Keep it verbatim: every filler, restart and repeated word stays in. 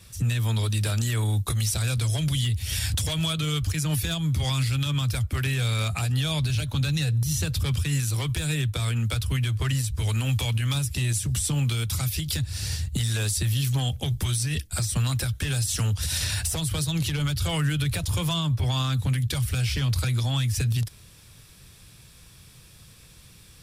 né vendredi dernier au commissariat de Rambouillet. Trois mois de prison ferme pour un jeune homme interpellé à Niort, déjà condamné à dix-sept reprises, repéré par une patrouille de police pour non-port du masque et soupçon de trafic. Il s'est vivement opposé à son interpellation. cent soixante kilomètres heure au lieu de quatre-vingts pour un conducteur flashé en très grand excès de vitesse.